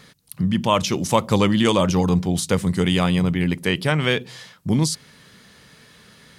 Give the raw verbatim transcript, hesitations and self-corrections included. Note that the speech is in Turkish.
bir parça ufak kalabiliyorlar Jordan Poole, Stephen Curry yan yana birlikteyken ve bunun